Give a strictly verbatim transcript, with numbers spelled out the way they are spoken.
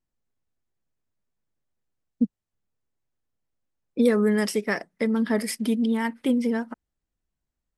Iya benar sih Kak, emang harus diniatin sih Kak.